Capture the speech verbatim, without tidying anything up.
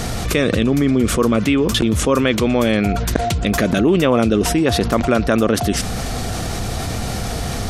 que en un mismo informativo se informe cómo en, en Cataluña o en Andalucía se están planteando restricciones